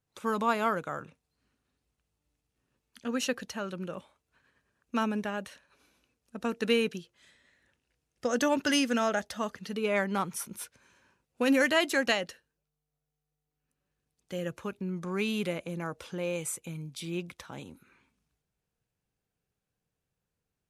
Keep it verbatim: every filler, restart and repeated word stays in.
for a boy or a girl. I wish I could tell them though, Mum and Dad, about the baby. But I don't believe in all that talking to the air nonsense. When you're dead, you're dead. They'd have put Breda in her place in jig time.